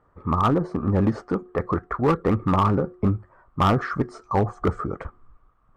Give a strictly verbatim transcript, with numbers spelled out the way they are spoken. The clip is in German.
Denkmale sind in der Liste der Kulturdenkmale in Malschwitz aufgeführt.